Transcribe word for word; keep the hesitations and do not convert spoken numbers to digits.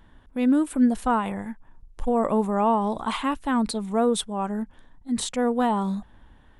Remove from the fire. Pour over all a half ounce of rose water and stir well.